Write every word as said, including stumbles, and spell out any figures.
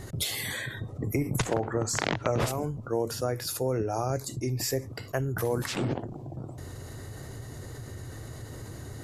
It progresses around roadsides for large insects and rolls in.